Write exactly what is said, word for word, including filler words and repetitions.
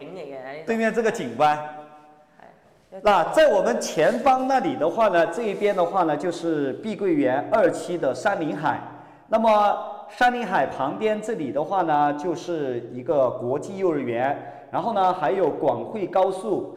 对面这个景观。那在我们前方那里的话呢，这一边的话呢，就是碧桂园二期的山林海。那么山林海旁边这里的话呢，就是一个国际幼儿园，然后呢还有广汇高速。